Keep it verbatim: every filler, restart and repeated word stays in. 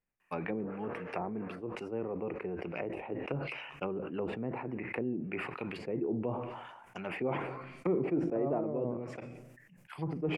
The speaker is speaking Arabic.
آه، جامد موت. انت عامل بالظبط زي الرادار كده، تبقى قاعد في حته، لو لو سمعت حد بيتكلم بيفكر بالصعيد اوبا، انا في واحد في الصعيد على بعد اه مثلا خمستاشر